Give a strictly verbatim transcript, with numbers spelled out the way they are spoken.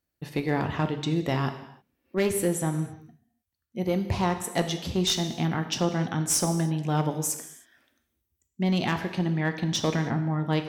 to figure out how to do that. Racism, it impacts education and our children on so many levels. Many African American children are more likely